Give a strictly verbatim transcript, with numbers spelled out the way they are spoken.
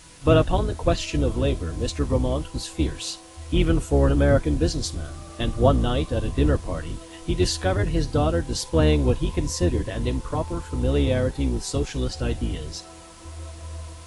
But upon the question of labor, Mister Vermont was fierce, even for an American businessman, and one night at a dinner party, he discovered his daughter displaying what he considered an improper familiarity with socialist ideas.